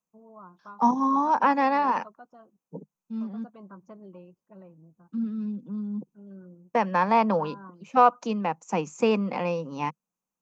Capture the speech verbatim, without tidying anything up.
พวกบางอ๋อเขาก็อันนั้นอ่ะบางเขาก็จะอืเขาก็จะเป็นตำเส้นเล็กอะไรอย่างเงี้ยจ้ะมอืมอืมอืมอืมแบบนั้นแหละหนูใช่ชอบกินแบบใส่เส้นอะไรอย่างเงี้ย